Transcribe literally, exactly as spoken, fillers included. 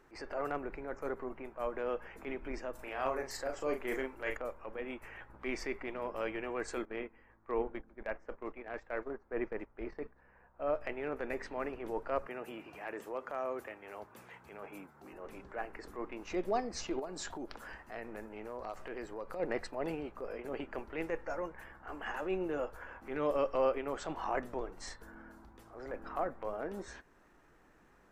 He said, Tarun, I'm looking out for a protein powder, can you please help me out and stuff. So I gave him like a, a very basic, you know, uh, universal whey pro, because that's the protein I started. It's very, very basic. Uh, and you know, the next morning he woke up, you know, he, he had his workout, and you know, you know, he, you know, he drank his protein shake, one, one scoop, and then, you know, after his workout, next morning he, you know, he complained that, Tarun, I'm having, uh, you know, uh, uh, you know, some heartburns. I was like, heartburns?